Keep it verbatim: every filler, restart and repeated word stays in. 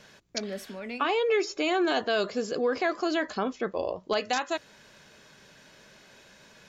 from this morning. I understand that, though, because workout clothes are comfortable. Like, that's... A-